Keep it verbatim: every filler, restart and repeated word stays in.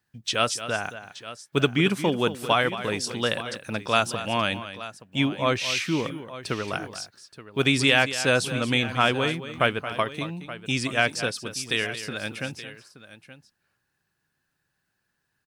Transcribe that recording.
Just that. With a beautiful wood fireplace lit and a glass of wine, you are sure to relax. With easy access from the main highway, private parking, easy access with stairs to the entrance.